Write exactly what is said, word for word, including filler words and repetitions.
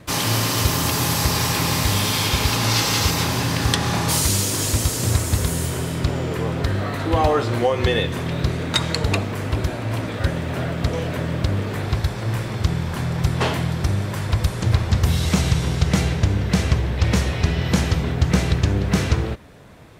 Two hours and one minute.